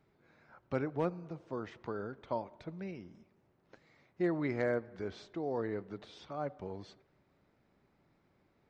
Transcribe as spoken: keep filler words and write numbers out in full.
But it wasn't the first prayer taught to me. Here we have the story of the disciples